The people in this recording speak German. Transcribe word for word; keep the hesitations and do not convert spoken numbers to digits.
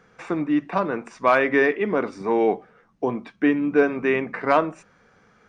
die Tannenzweige immer so und binden den Kranz